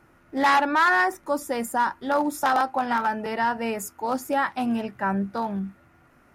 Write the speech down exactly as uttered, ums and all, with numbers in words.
La Armada Escocesa lo usaba con la bandera de Escocia en el cantón.